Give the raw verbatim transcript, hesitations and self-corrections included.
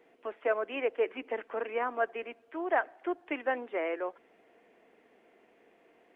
Possiamo dire che ripercorriamo addirittura tutto il Vangelo.